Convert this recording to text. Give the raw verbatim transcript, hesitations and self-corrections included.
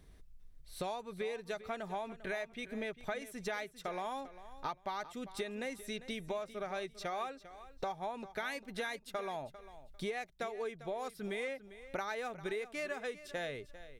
सब बेर जखन हम ट्रैफिकमे फँसि जाइत छलहुँ आ पाछू चेन्नई सिटी बस रहैत छल तऽ हम काँपि जाइत छलहुँ, किएक तऽ ओहि बसमे प्रायः ब्रेके रहैत छै।